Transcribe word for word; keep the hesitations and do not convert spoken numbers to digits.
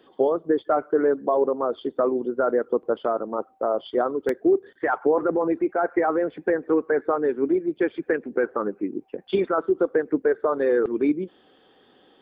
fost, deci taxele au rămas și salubrizarea tot așa a rămas ca și anul trecut. Se acordă bonificație, avem și pentru persoane juridice și pentru persoane fizice. cinci la sută pentru persoane juridice,